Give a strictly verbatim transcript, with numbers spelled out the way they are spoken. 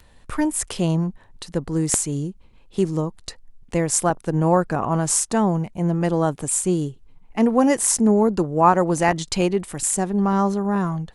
Prince came to the blue sea. He looked. There slept the Norka on a stone in the middle of the sea, and when it snored the water was agitated for seven miles around.